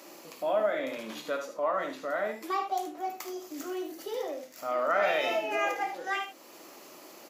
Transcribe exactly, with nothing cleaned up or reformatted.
Orange. That's orange, right? My favorite is green too. All right.